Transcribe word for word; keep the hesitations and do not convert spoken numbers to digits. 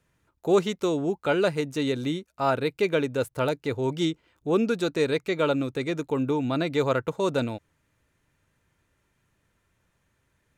ಕೋಹಿತೋವು ಕಳ್ಳ ಹೆಜ್ಜೆಯಲ್ಲಿ ಆ ರೆಕ್ಕೆಗಳಿದ್ದ ಸ್ಥಳಕ್ಕೆ ಹೋಗಿ ಒಂದು ಜೊತೆ ರೆಕ್ಕೆಗಳನ್ನು ತೆಗೆದುಕೊಂಡು ಮನೆಗೆ ಹೊರಟು ಹೋದನು.